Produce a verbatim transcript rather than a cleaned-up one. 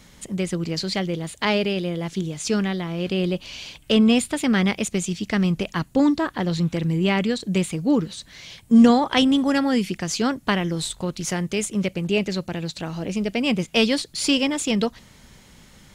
de Seguridad Social de las A R L, de la afiliación a la A R L, en esta semana específicamente apunta a los intermediarios de seguros. No hay ninguna modificación para los cotizantes independientes o para los trabajadores independientes. Ellos siguen haciendo